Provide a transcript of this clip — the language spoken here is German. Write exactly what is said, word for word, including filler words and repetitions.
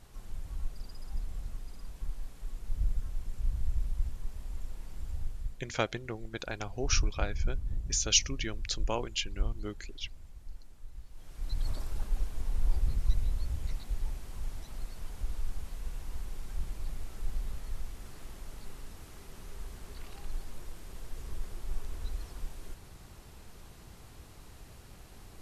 In Verbindung mit einer Hochschulreife ist das Studium zum Bauingenieur möglich.